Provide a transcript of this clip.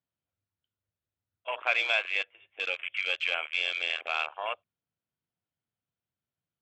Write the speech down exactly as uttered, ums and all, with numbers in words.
آخرین وضعیت ترافیکی و جمعی مهربرهاد